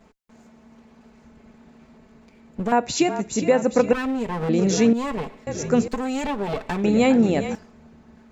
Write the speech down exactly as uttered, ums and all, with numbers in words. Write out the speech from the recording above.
Вообще-то тебя запрограммировали инженеры, сконструировали, а меня нет.